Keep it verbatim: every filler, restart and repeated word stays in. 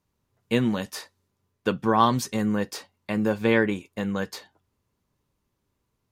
Inlet, the Brahms Inlet and the Verdi Inlet.